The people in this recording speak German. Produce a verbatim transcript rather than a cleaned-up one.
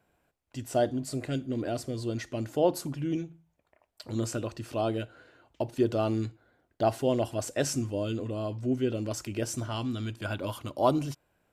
die Zeit nutzen könnten, um erstmal so entspannt vorzuglühen. Und das ist halt auch die Frage, ob wir dann davor noch was essen wollen oder wo wir dann was gegessen haben, damit wir halt auch eine ordentliche